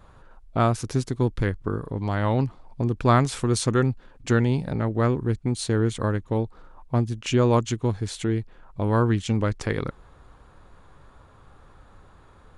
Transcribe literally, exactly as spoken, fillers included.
a statistical paper of my own on the plans for the Southern Journey and a well-written serious article on the geological history of our region by Taylor.